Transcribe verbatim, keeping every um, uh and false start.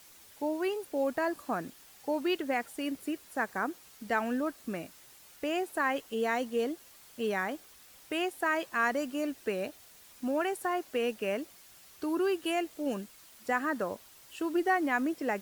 ᱠᱳᱼᱩᱭᱤᱱ ᱯᱳᱨᱴᱟᱞ ᱠᱷᱚᱱ covid vaccine ᱥᱤᱫ ᱥᱟᱠᱟᱢ ᱰᱟᱣᱩᱱᱞᱳᱰ ᱢᱮ ᱯᱮ ᱥᱟᱭ ᱮᱭᱟᱭ ᱜᱮᱞ ᱮᱭᱟᱭ, ᱯᱮ ᱥᱟᱭ ᱟᱨᱮ ᱜᱮᱞ ᱯᱮ, ᱢᱚᱬᱮ ᱥᱟᱭ ᱯᱮ ᱜᱮᱞ, ᱛᱩᱨᱩᱭ ᱜᱮᱞ ᱯᱩᱱ ᱡᱟᱦᱟᱸ ᱫᱚ ᱥᱩᱵᱤᱫᱷᱟ ᱧᱟᱢᱤᱡ ᱞᱟᱹᱜᱤᱫ